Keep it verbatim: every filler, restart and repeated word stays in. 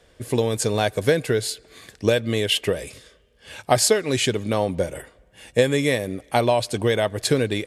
influence and lack of interest led me astray. I certainly should have known better. In the end, I lost a great opportunity